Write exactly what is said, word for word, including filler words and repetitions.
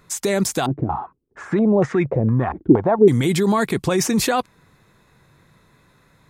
Stamps dot com. Seamlessly connect with every major marketplace and shop.